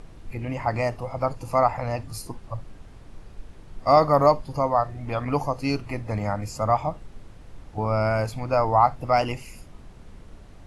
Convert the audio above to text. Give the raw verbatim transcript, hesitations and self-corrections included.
كانوا لي حاجات، وحضرت فرح هناك بالصدفة. اه جربته طبعا، بيعملوه خطير جدا يعني الصراحة. واسمه ده، وقعدت بقى الف